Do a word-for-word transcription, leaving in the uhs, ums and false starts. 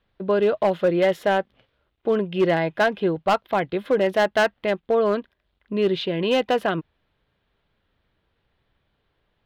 बऱ्यो ऑफरी आसात, पूण गिरायकां घेवपाक फाटीं फुडें जातात तें पळोवन निरशेणी येता सामकी.